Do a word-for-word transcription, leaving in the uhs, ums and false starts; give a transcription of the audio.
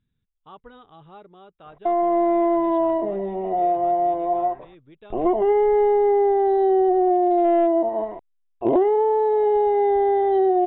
આપણા આહારમાં તાજા ફળોની અને શાકભાજીની ગેરહાજરીને કારણે વિટામિન